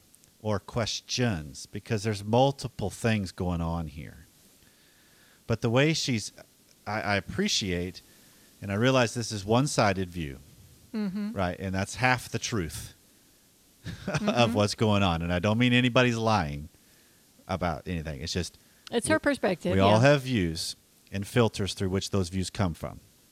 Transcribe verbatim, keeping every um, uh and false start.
or questions, because there's multiple things going on here. But the way she's, I, I appreciate, and I realize this is one-sided view, mm-hmm. right? And that's half the truth mm-hmm. of what's going on. And I don't mean anybody's lying about anything. It's just... It's her perspective. We yeah. all have views and filters through which those views come from.